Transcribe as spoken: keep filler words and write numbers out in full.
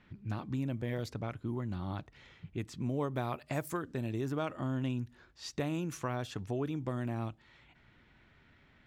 not being embarrassed about who we're not. It's more about effort than it is about earning, staying fresh, avoiding burnout.